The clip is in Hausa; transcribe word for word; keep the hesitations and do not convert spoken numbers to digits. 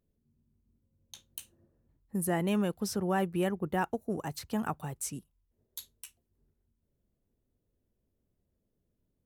Zane mai kusurwa biyar guda uku a cikin akwati.